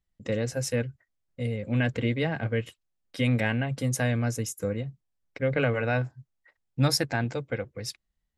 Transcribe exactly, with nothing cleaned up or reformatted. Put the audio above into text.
interesa hacer eh, una trivia, a ver quién gana, quién sabe más de historia. Creo que la verdad no sé tanto, pero pues